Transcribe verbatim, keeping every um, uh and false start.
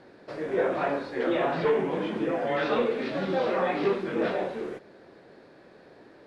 Yeah, I understand. Yeah.